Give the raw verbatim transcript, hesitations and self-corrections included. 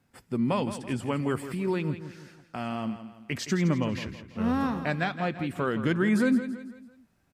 the most is when we're feeling um, extreme emotion. Ah. And that might be for a good reason,